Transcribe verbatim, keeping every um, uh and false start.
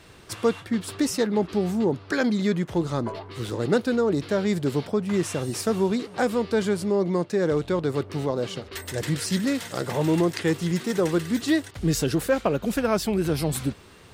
Spot pub spécialement pour vous en plein milieu du programme. Vous aurez maintenant les tarifs de vos produits et services favoris avantageusement augmentés à la hauteur de votre pouvoir d'achat. La pub ciblée, un grand moment de créativité dans votre budget. Message offert par la Confédération des agences de